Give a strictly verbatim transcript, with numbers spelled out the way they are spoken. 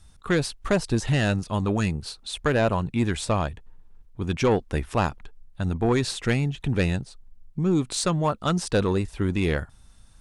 Chris pressed his hands on the wings, spread out on either side. With a jolt they flapped, and the boy's strange conveyance moved somewhat unsteadily through the air.